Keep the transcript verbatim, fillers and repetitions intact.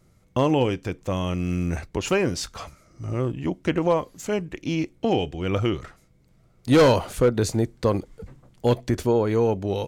aloitetaan på svenska. Jocke, du var född i Åbo, eller hur? Ja, föddes nittonhundraåttiotvå i Åbo